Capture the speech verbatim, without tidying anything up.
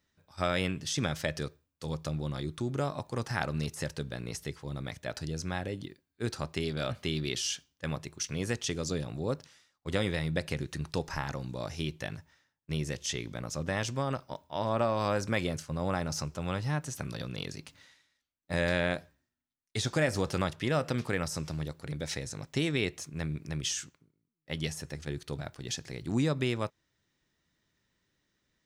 Ha én simán feltöltöttem volna a YouTube-ra, akkor ott három-négyszer többen nézték volna meg. Tehát, hogy ez már egy öt-hat éve a tévés tematikus nézettség az olyan volt, hogy amivel mi bekerültünk top háromba a héten nézettségben az adásban, arra, ha ez megjelent volna online, azt mondtam volna, hogy hát ezt nem nagyon nézik. E, és akkor ez volt a nagy pillanat, amikor én azt mondtam, hogy akkor én befejezem a tévét, nem, nem is egyeztetek velük tovább, hogy esetleg egy újabb évad.